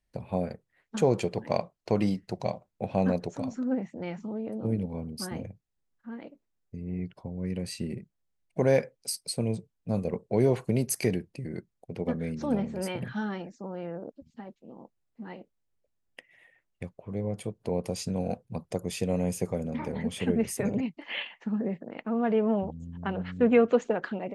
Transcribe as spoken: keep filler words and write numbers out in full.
はい。あ、蝶々とはい。か鳥とかおあ、花とか、そうそうですね。そういうのも。そういうのがあるんですはい。ね。はい。えー、かわいらしい。これ、そその、なんだろう、お洋服につけるっていうことがあ、そうメインになるですね。んですかね。はい。そういうタイプの。はい。いや、これはちょっと私の全く知らない世界なんで面そう白いですね。ですよね。そうですね。あんまりうーもう、あの、副ん。業としては考えて